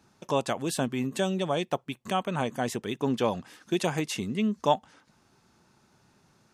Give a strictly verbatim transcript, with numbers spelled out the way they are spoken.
一個集會上邊將一位特別嘉賓係介紹俾公眾，佢就係前英國